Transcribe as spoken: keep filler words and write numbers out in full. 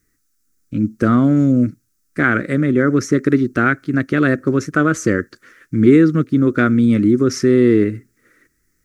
Então, cara, é melhor você acreditar que naquela época você estava certo. Mesmo que no caminho ali você